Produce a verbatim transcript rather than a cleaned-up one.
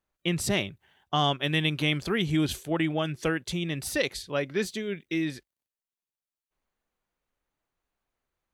insane. Um, and then in game three, he was forty-one, thirteen, and six. Like, this dude is